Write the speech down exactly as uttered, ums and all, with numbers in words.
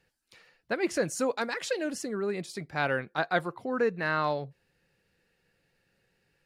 That makes sense. So I'm actually noticing a really interesting pattern. I, I've recorded now